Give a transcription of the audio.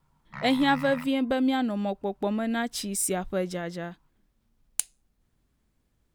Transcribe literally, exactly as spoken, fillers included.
Ehiã vevie be míanɔ mɔkpɔkpɔ me na tsi sia ƒe dzadza.